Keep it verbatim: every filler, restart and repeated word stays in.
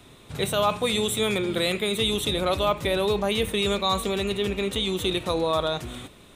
ये सब आपको यूसी में मिल रहे हैं। इनके नीचे यूसी लिख रहा हो तो आप कह रहे हो भाई ये फ्री में कहाँ से मिलेंगे जब इनके नीचे यूसी लिखा हुआ आ रहा है।